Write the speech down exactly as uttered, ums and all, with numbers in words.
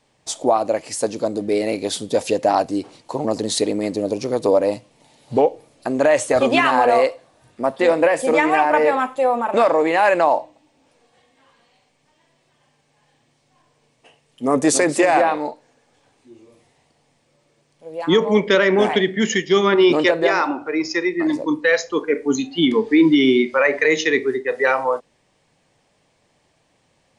squadra che sta giocando bene, che sono tutti affiatati, con un altro inserimento, un altro giocatore, boh, andresti a rovinare Matteo, andresti a rovinare proprio Matteo Marrà. No, rovinare no. Non ti non sentiamo. Io punterei molto eh. di più sui giovani non che abbiamo, abbiamo per inserirli in un contesto che è positivo, quindi farai crescere quelli che abbiamo.